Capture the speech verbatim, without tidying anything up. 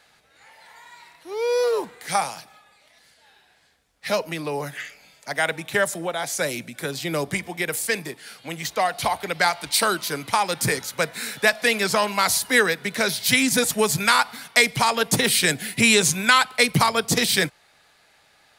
Oh, God. Help me, Lord. I got to be careful what I say because, you know, people get offended when you start talking about the church and politics. But that thing is on my spirit because Jesus was not a politician. He is not a politician.